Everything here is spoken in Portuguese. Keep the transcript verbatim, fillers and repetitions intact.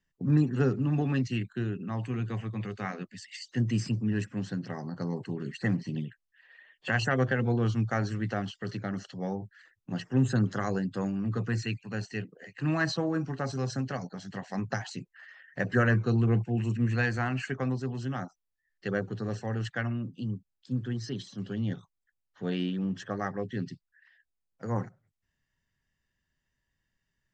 Não vou mentir que na altura que ele foi contratado, eu pensei setenta e cinco milhões para um central naquela altura. Isto é muito dinheiro. Já achava que eram valores um bocado exorbitantes de praticar no futebol, mas por um central, então, nunca pensei que pudesse ter. É que não é só a importância da central, que é um central fantástico. A pior época do Liverpool dos últimos dez anos foi quando eles evolucionaram. Teve a época toda fora, eles ficaram em quinto ou em sexto, se não estou em erro. Foi um descalabro autêntico. Agora,